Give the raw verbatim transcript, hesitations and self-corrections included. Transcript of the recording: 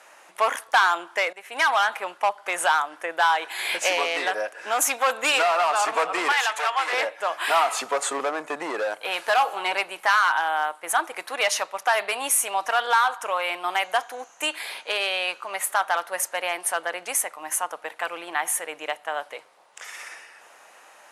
importante, definiamola anche un po' pesante, dai. Non si eh, può dire. La, non si può dire. No, no, no si può dire. Ormai l'abbiamo detto. No, si può assolutamente dire. Eh, però un'eredità uh, pesante che tu riesci a portare benissimo, tra l'altro, e non è da tutti. E com'è stata la tua esperienza da regista e com'è stato per Carolina essere diretta da te?